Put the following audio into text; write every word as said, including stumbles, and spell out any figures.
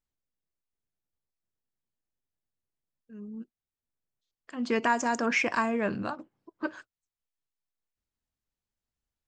嗯，感觉大家都是 I 人吧。